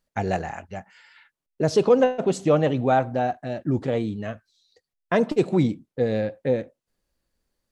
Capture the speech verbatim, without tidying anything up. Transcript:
alla larga. La seconda questione riguarda eh, l'Ucraina. Anche qui eh, eh,